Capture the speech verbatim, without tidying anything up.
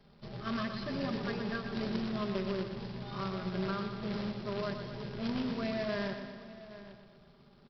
Um, actually, I'm afraid of living on the woods, on the mountains, or anywhere